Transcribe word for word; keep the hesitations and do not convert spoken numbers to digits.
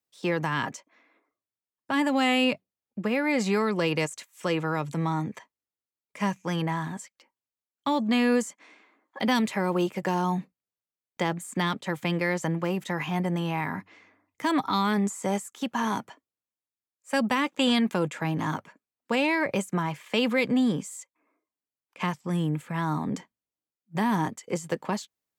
Hear that. By the way, where is your latest flavor of the month? Kathleen asked. Old news. I dumped her a week ago. Deb snapped her fingers and waved her hand in the air. Come on, sis, keep up. So back the info train up. Where is my favorite niece? Kathleen frowned. That is the question.